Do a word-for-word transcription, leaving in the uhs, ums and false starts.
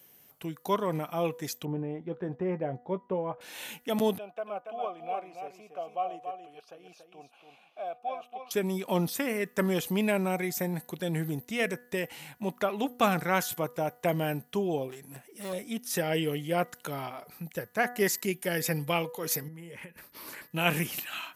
korona-altistuminen, joten tehdään kotoa. Ja muuten tämä tuoli narisee, siitä on valitettu, jossa istun. Puolustukseni on se, että myös minä narisen, kuten hyvin tiedätte, mutta lupaan rasvata tämän tuolin. Itse aion jatkaa tätä keski-ikäisen valkoisen miehen narinaa.